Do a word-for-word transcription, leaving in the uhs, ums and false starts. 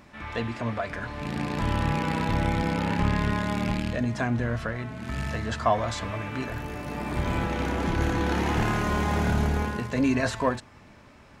they become a biker. Anytime they're afraid, they just call us and we're going to be there. If they need escorts,